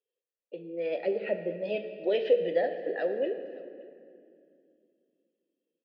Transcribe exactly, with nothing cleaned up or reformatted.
إن أي حد إن هي وافق بده في الأول